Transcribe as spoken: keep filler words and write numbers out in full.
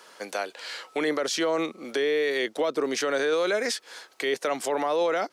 Una inversión de cuatro millones de dólares que es transformadora